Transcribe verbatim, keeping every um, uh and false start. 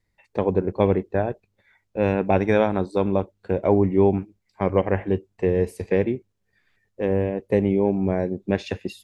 تاخد الريكفري بتاعك. آه، بعد كده بقى هنظم لك أول يوم هنروح رحلة آه، السفاري. آه، تاني يوم هنتمشى في